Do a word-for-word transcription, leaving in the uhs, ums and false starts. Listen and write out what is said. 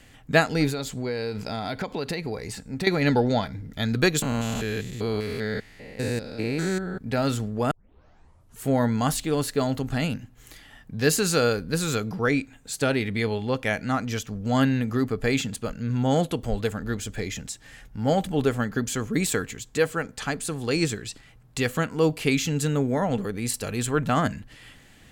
that leaves us with uh, a couple of takeaways. Takeaway number one, and the biggest one, uh, does well for musculoskeletal pain. This is a this is a great study to be able to look at not just one group of patients, but multiple different groups of patients, multiple different groups of researchers, different types of lasers, different locations in the world where these studies were done.